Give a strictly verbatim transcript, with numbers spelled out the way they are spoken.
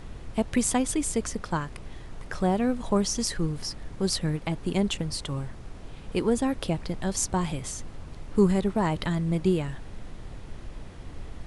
At precisely six o'clock, the clatter of horses' hooves was heard at the entrance door. It was our captain of Spahis, who had arrived on Medea.